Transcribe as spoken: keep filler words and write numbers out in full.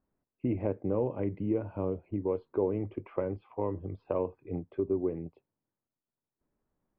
He had no idea how he was going to transform himself into the wind.